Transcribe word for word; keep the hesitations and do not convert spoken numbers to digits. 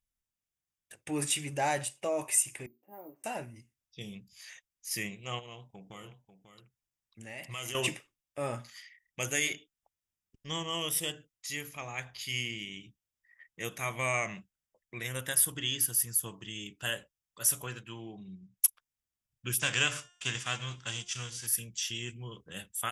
positividade tóxica e tal, sabe? Sim, sim, não, não, concordo, concordo. Né? Mas eu, Tipo, ah, mas daí, não, não, eu só ia te falar que eu tava lendo até sobre isso, assim, sobre pra- essa coisa do, do Instagram, que ele faz no- a gente não se sentir, no- é,